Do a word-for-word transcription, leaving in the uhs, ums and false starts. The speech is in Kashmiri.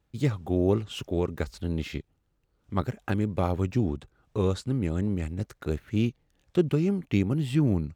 یہِ گول سکور گژھنہٕ نِش، مگر امہِ باوجوٗد ٲس نہٕ میٲنۍ محنت کٲفی تہٕ دویم ٹیمن زیوٗن۔